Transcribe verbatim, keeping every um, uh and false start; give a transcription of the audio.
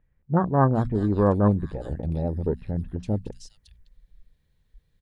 Not long after we were alone together, Emil returned to the subject.